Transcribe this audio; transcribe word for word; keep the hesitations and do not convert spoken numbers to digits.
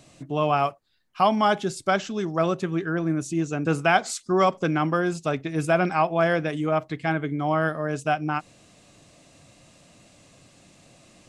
blowout. How much, especially relatively early in the season, does that screw up the numbers? Like, is that an outlier that you have to kind of ignore, or is that not?